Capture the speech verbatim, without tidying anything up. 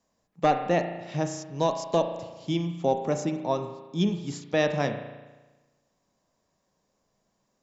But that has not stopped him from pressing on in his spare time.